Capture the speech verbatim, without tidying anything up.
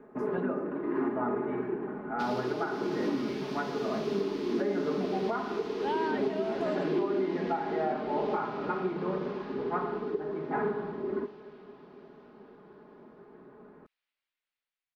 Hello và thì à, mời các bạn có thể quan sát nói đây là giống một con mắt. Chúng tôi thì hiện tại có khoảng năm nghìn đôi một mắt đang sinh sản.